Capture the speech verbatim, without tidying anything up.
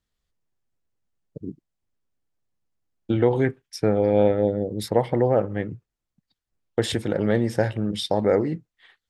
لغة آه، بصراحة لغة ألماني. خش في الألماني سهل مش صعب قوي.